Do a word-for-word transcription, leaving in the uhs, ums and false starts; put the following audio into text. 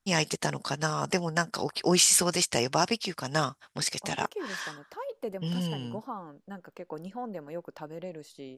焼いてたのかな。でもなんかおき、美味しそうでしたよ。バーベキューかなもしかしバーベたら。キューですかね。タイってでうも確かにごん。飯なんか結構日本でもよく食べれるし、